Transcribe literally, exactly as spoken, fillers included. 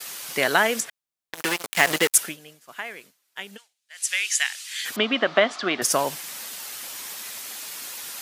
their lives, doing candidate screening for hiring. I know, that's very sad. Maybe the best way to solve